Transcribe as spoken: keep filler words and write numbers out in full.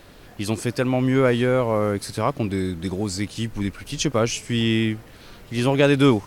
ils ont fait tellement mieux ailleurs, euh, et cetera, contre des, des grosses équipes ou des plus petites, je sais pas, je suis... Ils ont regardé de haut.